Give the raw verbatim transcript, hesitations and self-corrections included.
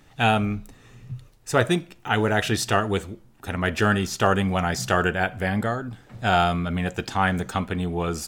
Um, so I think I would actually start with kind of my journey starting when I started at Vanguard. Um, I mean, at the time, the company was